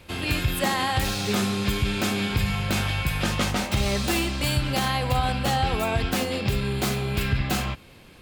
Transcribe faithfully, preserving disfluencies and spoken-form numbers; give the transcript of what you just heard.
Everything I want the world to be.